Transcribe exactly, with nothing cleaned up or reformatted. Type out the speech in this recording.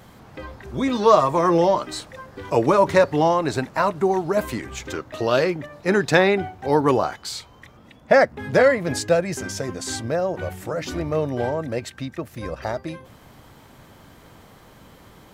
We love our lawns. A well-kept lawn is an outdoor refuge to play, entertain, or relax. Heck, there are even studies that say the smell of a freshly mown lawn makes people feel happy